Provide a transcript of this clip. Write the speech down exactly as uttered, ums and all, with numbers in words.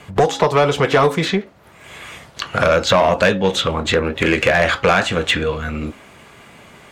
Botst dat wel eens met jouw visie? Uh, het zal altijd botsen, want je hebt natuurlijk je eigen plaatje wat je wil. En